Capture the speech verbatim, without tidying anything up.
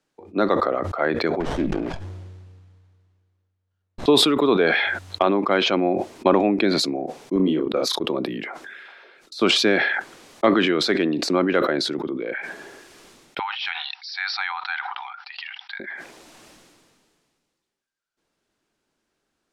中から変えてほしいと思う。そうすることで、あの会社もマルホン建設も海を出すことができる。そして悪事を世間につまびらかにすることで、当事者に制裁を与えることができるってね。